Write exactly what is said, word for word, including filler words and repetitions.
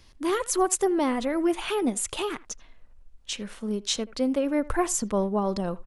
That's what's the matter with Hannah's cat," cheerfully chipped in the irrepressible Waldo.